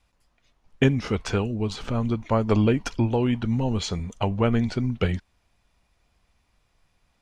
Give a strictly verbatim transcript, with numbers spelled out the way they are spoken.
Infratil was founded by the late Lloyd Morrison, a Wellington-based